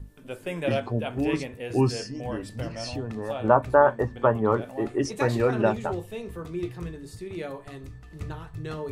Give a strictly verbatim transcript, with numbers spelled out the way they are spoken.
Il compose aussi des dictionnaires latin-espagnol et espagnol-latin.